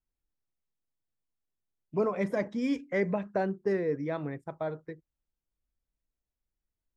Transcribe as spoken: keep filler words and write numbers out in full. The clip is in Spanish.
Bueno, es aquí es bastante, digamos, en esa parte